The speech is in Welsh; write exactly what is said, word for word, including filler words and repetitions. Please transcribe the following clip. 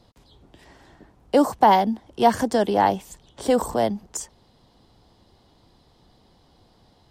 Uwchben, iachadwriaeth, lluwchwynt.